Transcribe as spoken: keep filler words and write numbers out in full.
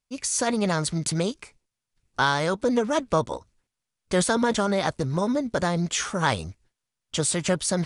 Exciting announcement to make. I opened a Redbubble. There's not much on it at the moment, but I'm trying. Just search up some